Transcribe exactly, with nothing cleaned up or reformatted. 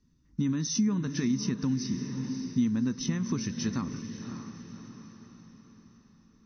你们需用的这一切东西，你们的天父是知道的。